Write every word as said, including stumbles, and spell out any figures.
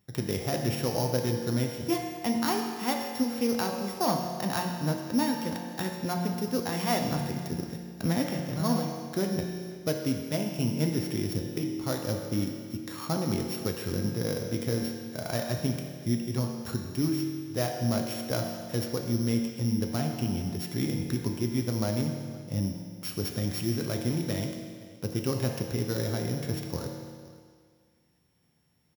Okay, they had to show all that information. Yeah, and I had to fill out this form, and I'm not American. I have nothing to do. I had nothing to do with Americans at home. Oh my goodness. But the banking industry is a big part of the economy of Switzerland uh, because I, I think you, you don't produce that much stuff as what you make in the banking industry, and people give you the money, and Swiss banks use it like any bank, but they don't have to pay very high interest for it.